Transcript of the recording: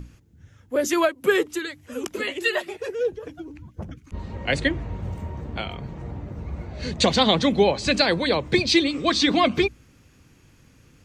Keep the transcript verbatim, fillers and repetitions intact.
我喜欢冰淇淋，冰淇淋。Ice cream？ 啊、uh, 早上好，中国！现在我要冰淇淋，我喜欢冰。